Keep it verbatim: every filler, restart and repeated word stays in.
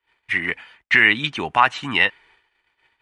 止至一九八七年。